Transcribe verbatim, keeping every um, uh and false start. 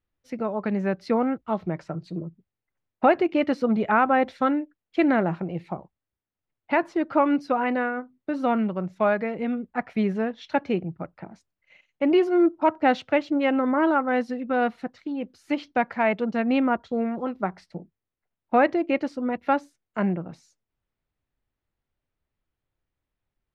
Organisationen aufmerksam zu machen. Heute geht es um die Arbeit von Kinderlachen e V Herzlich willkommen zu einer besonderen Folge im Akquise-Strategen-Podcast. In diesem Podcast sprechen wir normalerweise über Vertrieb, Sichtbarkeit, Unternehmertum und Wachstum. Heute geht es um etwas anderes.